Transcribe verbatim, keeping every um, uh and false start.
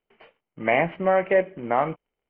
Mass market non